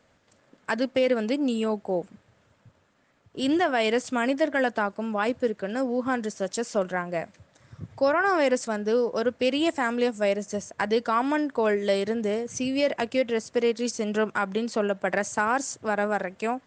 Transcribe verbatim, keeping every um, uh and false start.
அது பேர் வந்து நியோகோவ். இந்த வைரஸ் மனிதர்களை தாக்கும் வாய்ப்பு இருக்குன்னு வூஹான் ரிசர்ச்சர்ஸ் சொல்கிறாங்க. கொரோனா வைரஸ் வந்து ஒரு பெரிய ஃபேமிலி ஆஃப் வைரஸஸ். அது காமன் கோல்டில் இருந்து சிவியர் அக்யூட் ரெஸ்பிரேட்டரி சிண்ட்ரோம் அப்படின்னு சொல்லப்படுற சார்ஸ் வர வரைக்கும்